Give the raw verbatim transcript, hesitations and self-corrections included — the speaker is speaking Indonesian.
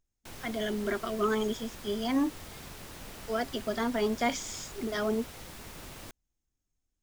adalah beberapa uang yang disisihin buat ikutan franchise daun